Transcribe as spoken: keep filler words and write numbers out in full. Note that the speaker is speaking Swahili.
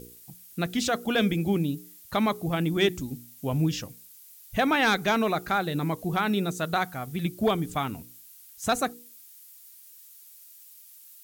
na kisha kule mbinguni kama kuhani wetu wa mwisho. Hema ya Agano la Kale na makuhani na sadaka vilikuwa mifano. Sasa